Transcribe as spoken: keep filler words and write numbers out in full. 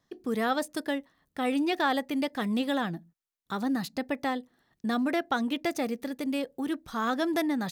ഈ പുരാവസ്തുക്കൾ കഴിഞ്ഞ കാലത്തിൻറെ കണ്ണികളാണ്. അവ നഷ്ടപ്പെട്ടാൽ, നമ്മുടെ പങ്കിട്ട ചരിത്രത്തിൻറെ ഒരു ഭാഗം തന്നെ നഷ്ടം.